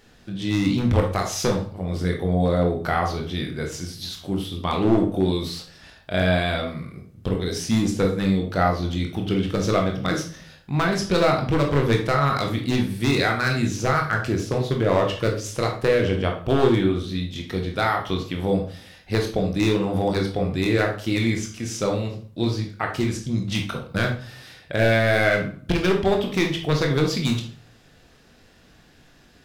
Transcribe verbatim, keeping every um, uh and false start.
de importação, vamos dizer, como é o caso de, desses discursos malucos, é, progressistas, nem o caso de cultura de cancelamento, mas mais pela, por aproveitar e ver, analisar a questão sob a ótica de estratégia de apoios e de candidatos que vão responder ou não vão responder aqueles que são os, aqueles que indicam, né? É, primeiro ponto que a gente consegue ver é o seguinte: